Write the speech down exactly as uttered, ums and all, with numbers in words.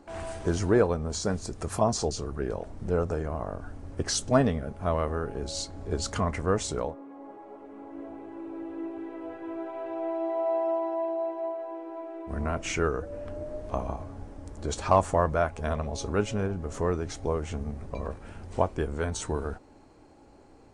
is real in the sense that the fossils are real. There they are. Explaining it, however, is, is controversial. We're not sure uh, just how far back animals originated before the explosion or what the events were.